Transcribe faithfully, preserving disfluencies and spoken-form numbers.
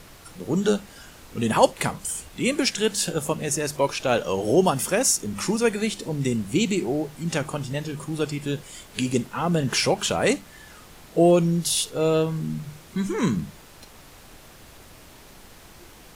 Runde. Und den Hauptkampf, den bestritt vom S C S Boxstall Roman Fress im Cruisergewicht um den W B O Intercontinental Cruiser Titel gegen Armen Ksokzai. Und, ähm, hm,